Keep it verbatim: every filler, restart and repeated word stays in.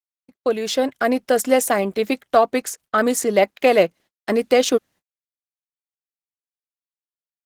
pollution आनी तसले scientific topics आमी सिलेक्ट केले आनी ते शूट